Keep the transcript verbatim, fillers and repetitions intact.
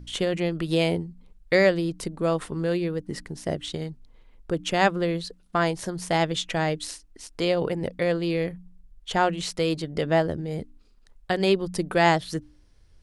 children begin early to grow familiar with this conception, but travelers find some savage tribes still in the earlier childish stage of development, unable to grasp the